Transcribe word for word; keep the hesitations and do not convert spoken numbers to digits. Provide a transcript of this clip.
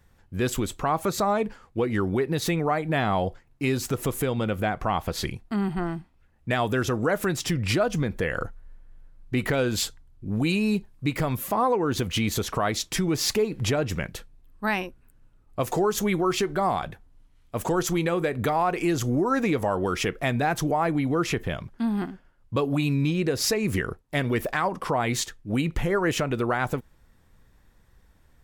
This was prophesied. What you're witnessing right now is the fulfillment of that prophecy. Mm-hmm. Now, there's a reference to judgment there because we become followers of Jesus Christ to escape judgment. Right. Of course, we worship God. Of course, we know that God is worthy of our worship, and that's why we worship him. Mm-hmm. But we need a Savior, and without Christ, we perish under the wrath of